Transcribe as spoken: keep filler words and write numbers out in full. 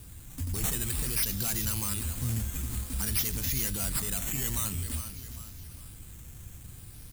We tell them, tell you say God in a man. Mm. And them say if you fear God, say that fear man.